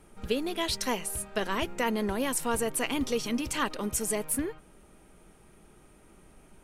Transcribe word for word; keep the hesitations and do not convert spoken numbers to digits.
Weniger Stress. Bereit, deine Neujahrsvorsätze endlich in die Tat umzusetzen?